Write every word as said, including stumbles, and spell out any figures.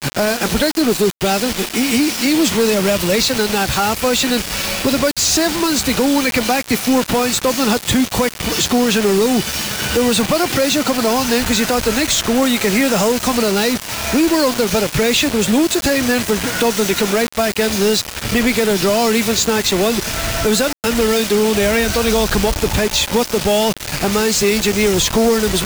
uh, and particularly with those brethren, he, he, he was really a revelation in that half, Oisin. And with about seven minutes to go, when they came back to four points, Dublin had two quick scores in a row. There was a bit of pressure coming on then, because you thought the next score, you could hear the Hill coming alive. We were under a bit of pressure. There was loads of time then for Dublin to come right back into this, maybe get a draw or even snatch a one. It was in and around their own area, and Donegal come up the pitch with the ball and managed to engineer a score, and it was